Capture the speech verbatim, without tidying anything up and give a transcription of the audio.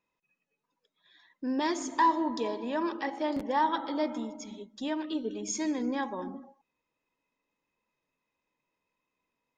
Mass Aɣugali a-t-an daɣ la d-yettheggi idlisen-nniḍen.